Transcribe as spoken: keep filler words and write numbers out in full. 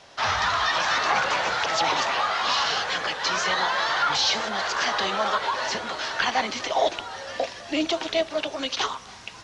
始まりました。なんか人生の主婦の疲れというものが全部体に出て、おっと、お、粘着テープのところに来た。